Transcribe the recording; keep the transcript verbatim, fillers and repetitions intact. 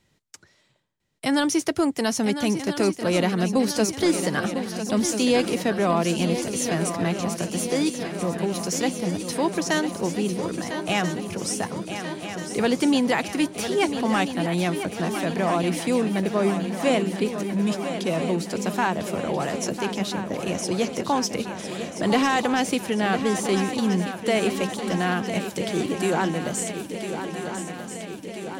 En av de sista punkterna som vi tänkte ta upp var ju det här med bostadspriserna. De steg i februari enligt svensk mäklarstatistik, då bostadsrätten med två procent och villor med en procent. Det var lite mindre aktivitet på marknaden jämfört med februari i fjol, men det var ju väldigt mycket bostadsaffärer förra året, så att det kanske inte är så jättekonstigt. Men det här, de här siffrorna visar ju inte effekterna efter kriget. Det är ju alldeles